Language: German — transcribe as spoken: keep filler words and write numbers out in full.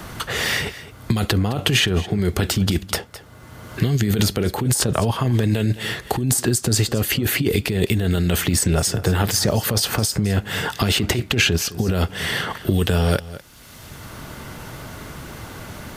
mathematische Homöopathie gibt, ne, wie wir das bei der Kunst halt auch haben, wenn dann Kunst ist, dass ich da vier Vierecke ineinander fließen lasse, dann hat es ja auch was fast mehr Architektisches oder oder